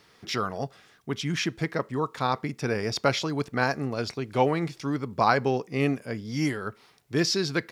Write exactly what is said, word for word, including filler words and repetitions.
journal, which you should pick up your copy today, especially with Matt and Leslie going through the Bible in a year. This is the